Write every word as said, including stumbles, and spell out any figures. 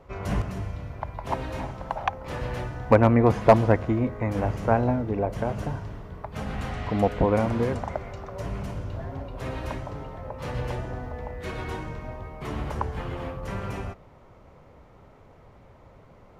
Bueno amigos, estamos aquí en la sala de la casa. Como podrán ver,